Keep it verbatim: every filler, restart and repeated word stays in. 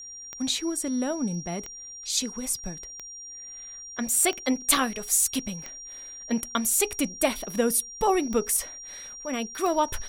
When she was alone in bed, she whispered, "I'm sick and tired of skipping, and I'm sick to death of those boring books. When I grow up,